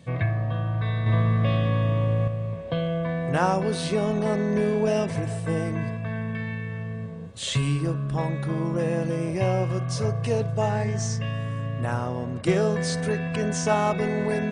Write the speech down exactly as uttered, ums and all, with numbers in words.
When I was young, I knew everything. She a punk who rarely ever took advice. Now I'm guilt-stricken, sobbing when